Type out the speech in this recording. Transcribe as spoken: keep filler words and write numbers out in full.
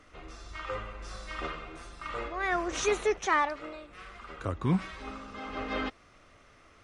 Moje uši su čarobne. Kako?